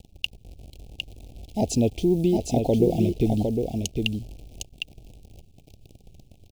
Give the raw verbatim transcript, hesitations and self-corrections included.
Atenatuo bi akɔdo anɔpa bi.